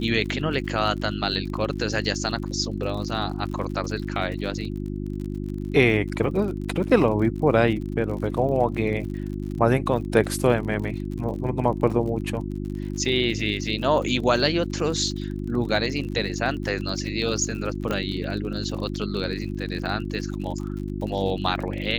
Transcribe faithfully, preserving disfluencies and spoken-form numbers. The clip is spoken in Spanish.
y ve que no le queda tan mal el corte, o sea, ya están acostumbrados a, a cortarse el cabello así. Eh, creo que creo que lo vi por ahí, pero fue como que más en contexto de meme, no, no, no me acuerdo mucho. Sí, sí, sí, no, igual hay otros lugares interesantes, no sé si vos tendrás por ahí algunos otros lugares interesantes como, como Marruecos